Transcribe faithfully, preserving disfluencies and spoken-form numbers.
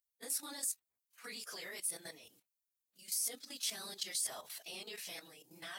This one is pretty clear. It's in the name. You simply challenge yourself and your family not